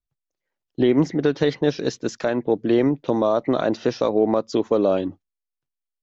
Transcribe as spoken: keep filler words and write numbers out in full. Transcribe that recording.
Lebensmitteltechnisch ist es kein Problem, Tomaten ein Fischaroma zu verleihen.